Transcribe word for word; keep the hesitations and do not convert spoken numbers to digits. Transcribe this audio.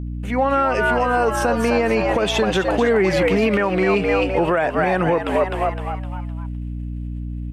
If you wanna, if you wanna send me any questions or queries, you can email me over at manhorp.